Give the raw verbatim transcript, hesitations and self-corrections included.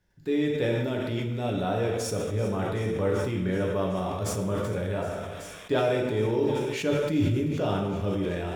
તે તેમના ટીમના લાયક સભ્ય માટે બઢતી મેળવવામાં અસમર્થ રહ્યા ત્યારે તેઓ શક્તિહીનતા અનુભવી રહ્યા.